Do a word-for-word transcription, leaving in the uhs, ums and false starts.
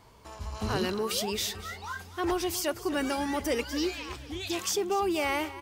Ale musisz. A może w środku będą motylki? Jak się boję.